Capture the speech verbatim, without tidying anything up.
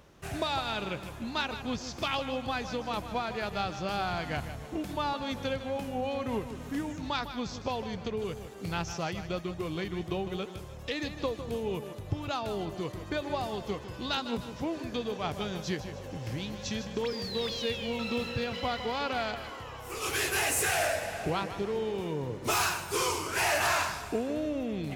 Mar, Marcos Paulo, mais uma falha da zaga. O Malo entregou o ouro e o Marcos Paulo entrou na saída do goleiro Douglas. Ele tocou por alto, pelo alto, lá no fundo do barbante. vinte e dois do segundo tempo agora. Fluminense! Quatro. Madureira! Um.